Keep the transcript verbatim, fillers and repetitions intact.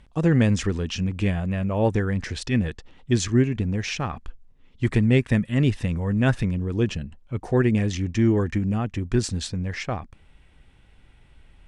Other men's religion, again, and all their interest in it, is rooted in their shop. You can make them anything or nothing in religion, according as you do or do not do business in their shop.